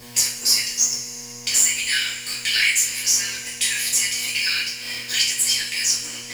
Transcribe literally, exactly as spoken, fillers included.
Das Seminar Compliance Officer mit TÜV-Zertifikat richtet sich an Personen,